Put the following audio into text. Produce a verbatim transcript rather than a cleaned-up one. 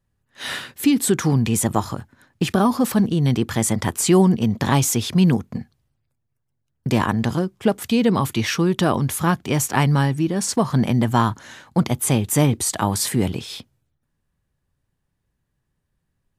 Viel zu tun diese Woche. Ich brauche von Ihnen die Präsentation in dreißig Minuten. Der andere klopft jedem auf die Schulter und fragt erst einmal, wie das Wochenende war, und erzählt selbst ausführlich.